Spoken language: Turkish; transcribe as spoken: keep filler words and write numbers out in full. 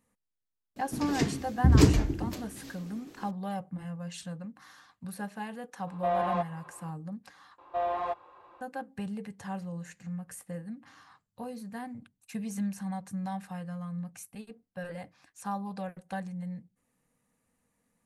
Ya sonra işte ben ahşaptan da sıkıldım. Tablo yapmaya başladım. Bu sefer de tablolara merak saldım. Da da belli bir tarz oluşturmak istedim. O yüzden kübizm sanatından faydalanmak isteyip böyle Salvador Dali'nin